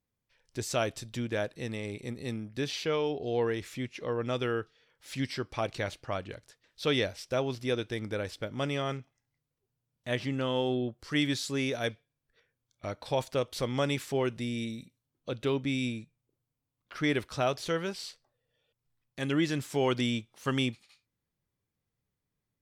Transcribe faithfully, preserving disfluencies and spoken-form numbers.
decide to do that in a in, in this show or a future or another future podcast project. So yes, that was the other thing that I spent money on. As you know, previously I uh, coughed up some money for the Adobe Creative Cloud service. And the reason for the for me